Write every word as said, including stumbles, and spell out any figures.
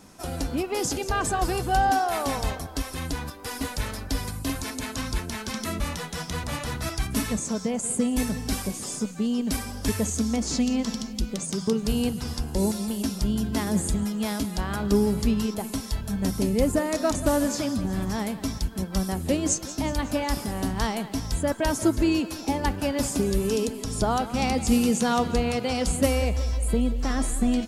E vixe que massa ao vivo! Fica só descendo, fica subindo, fica se mexendo, fica se bolindo. Ô oh, meninazinha maluvida, Ana Tereza é gostosa demais. Eu vou na frente, ela quer atrás. Se é pra subir, ela quer descer, só quer desobedecer. Senta, senta.